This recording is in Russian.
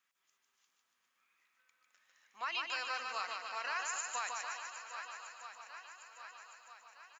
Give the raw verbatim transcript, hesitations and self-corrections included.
Маленькая Варвара, пора спать.